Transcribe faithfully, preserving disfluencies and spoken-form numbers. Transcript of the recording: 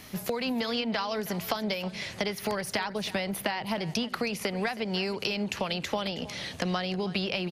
forty million dollars in funding that is for establishments that had a decrease in revenue in twenty twenty. The money will be a